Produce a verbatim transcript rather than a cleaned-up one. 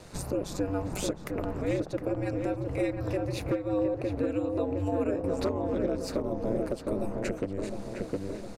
Strasznie nam przykro. Jeszcze pamiętam, jak kiedyś śpiewało, kiedy rudą mury. To wygrać z Haną, pamiętać szkoda. Przechodzisz, przechodzisz.